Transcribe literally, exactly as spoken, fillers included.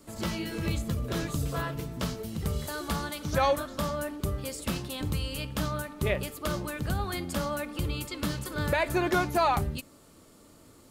Still you reach the first spot. Come on and climb aboard. History can't be ignored. Yes. It's what we're going toward. You need to move to learn. Back to the good talk. You